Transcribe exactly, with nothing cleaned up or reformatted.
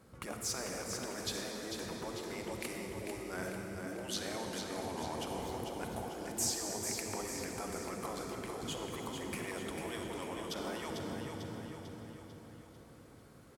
Piazza Erz, dove c'è, c'è un po' di meno che un museo dell'orologio, una collezione che poi è diventata qualcosa di più, sono piccoli creatori, un orologiaio.